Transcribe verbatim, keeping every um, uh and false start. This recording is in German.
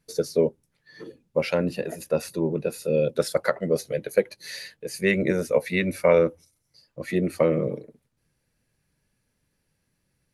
desto wahrscheinlicher ist es, dass du das, das verkacken wirst im Endeffekt. Deswegen ist es auf jeden Fall, auf jeden Fall